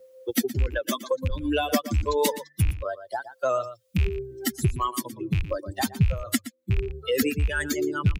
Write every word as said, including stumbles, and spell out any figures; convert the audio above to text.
Ukula bakonomla bako badaka. Suma for me badaka. Every time I'm